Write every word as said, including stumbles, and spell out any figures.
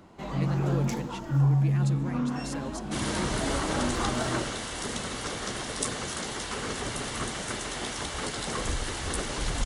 In the lower trench, they would be out of range themselves.